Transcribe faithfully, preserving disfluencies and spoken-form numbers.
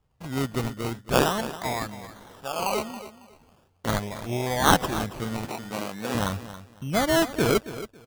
You're going to go down on some and lots of information about me. Not a tip.